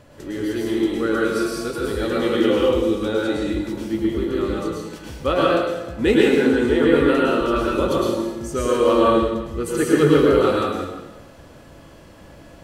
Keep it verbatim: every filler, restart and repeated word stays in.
Whereas this thing, I don't even know if it was that easy, to be completely honest. But maybe, maybe I'm not allowed that much. So um, let's take a look at what happened.